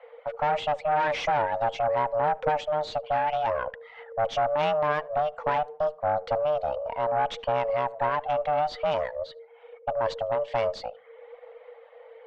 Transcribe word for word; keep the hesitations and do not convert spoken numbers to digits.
Of course, if you are sure that you have no personal security out, which you may not be quite equal to meeting, and which can have got into his hands, it must have been fancy.